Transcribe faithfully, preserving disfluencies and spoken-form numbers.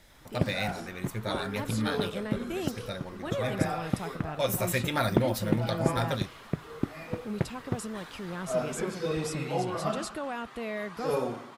Va bene, deve rispettare la mia team manager, deve rispettare quello che dice me. Poi sta settimana di nuovo sono venuta con un altro lì. When we talk about something like curiosity, it sounds like we're so easy. So just go out there, go.